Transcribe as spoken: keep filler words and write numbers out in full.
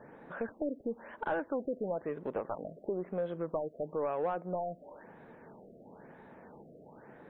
hechtorki, ale są też inaczej zbudowane. Chcieliśmy, żeby bajka była ładna,